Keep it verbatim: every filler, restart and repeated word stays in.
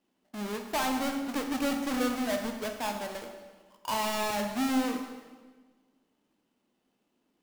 You find it difficult to live with your family. Uh, you